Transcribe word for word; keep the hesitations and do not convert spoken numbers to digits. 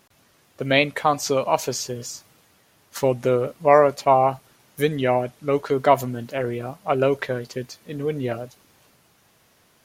The main council offices for the Waratah-Wynyard local government area are located in Wynyard.